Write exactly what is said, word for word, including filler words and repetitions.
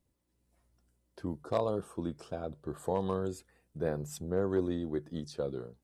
Two colorfully clad performers dance merrily with each other.